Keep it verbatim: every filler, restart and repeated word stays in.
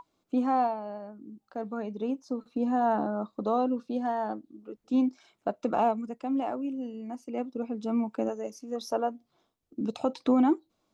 فيها كربوهيدرات وفيها خضار وفيها بروتين، فبتبقى متكاملة قوي للناس اللي هي بتروح الجيم وكده. زي سيزر سالاد بتحط تونة